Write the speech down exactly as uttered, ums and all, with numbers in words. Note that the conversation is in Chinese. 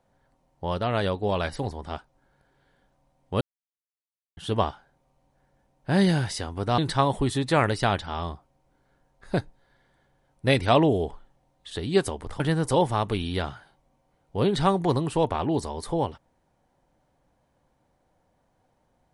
我当然要过来送送他。我，是吧？哎呀，想不到经常会是这样的下场。哼，那条路谁也走不透，人的走法不一样。文昌不能说把路走错了。